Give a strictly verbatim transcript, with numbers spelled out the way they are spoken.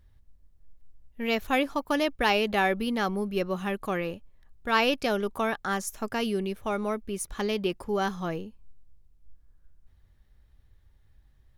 ৰেফাৰীসকলে প্ৰায়ে ডাৰ্বি নামও ব্যৱহাৰ কৰে, প্ৰায়ে তেওঁলোকৰ আঁচ থকা ইউনিফৰ্মৰ পিছফালে দেখুওৱা হয়।